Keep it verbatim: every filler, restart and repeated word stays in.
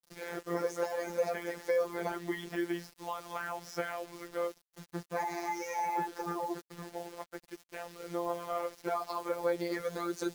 Never is that exactly feel when we hear these blood loud sounds that go down the north, the other way, even though it's a